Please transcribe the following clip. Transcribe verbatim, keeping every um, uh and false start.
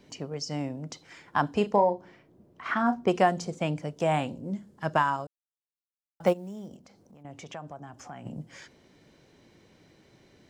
resumed, and people have begun to think again about they need, you know, to jump on that plane.